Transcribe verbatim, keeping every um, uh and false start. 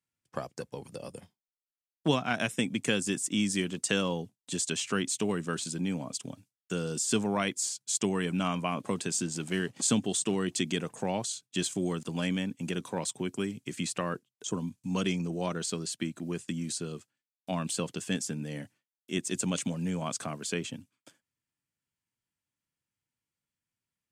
propped up over the other? Well, I, I think because it's easier to tell just a straight story versus a nuanced one. The civil rights story of nonviolent protests is a very simple story to get across just for the layman and get across quickly. If you start sort of muddying the water, so to speak, with the use of armed self-defense in there, it's it's a much more nuanced conversation.